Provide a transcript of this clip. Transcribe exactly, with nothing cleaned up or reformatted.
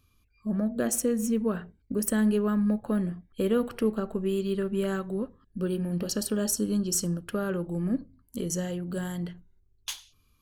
Omugga Ssezzibwa gusangibwa mu Mukono era okutuuka ku biyiriro byagwo buli muntu asasula siringisi mutwalo gumu eza Uganda.